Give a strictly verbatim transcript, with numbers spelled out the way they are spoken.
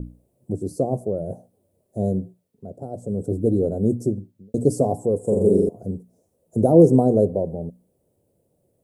which is software, and my passion, which was video, and I need to make a software for video. And, and that was my light bulb moment.